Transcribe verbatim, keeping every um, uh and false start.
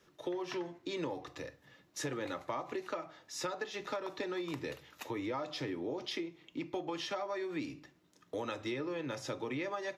kožu i nokte. Crvena paprika sadrži karotenoide koji jačaju oči i poboljšavaju vid. Ona djeluje na sagorijevanje